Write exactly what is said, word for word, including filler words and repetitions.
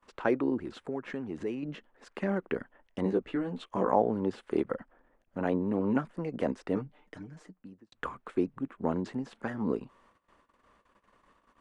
His title, his fortune, his age, his character, and his appearance are all in his favor, and I know nothing against him, unless it be this dark fate which runs in his family.